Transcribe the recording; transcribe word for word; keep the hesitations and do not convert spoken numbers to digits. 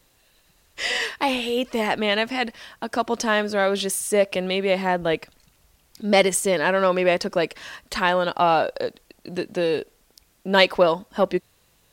I hate that, man. I've had a couple times where I was just sick and maybe I had like medicine. I don't know. Maybe I took like Tylenol, uh, the, the NyQuil, help you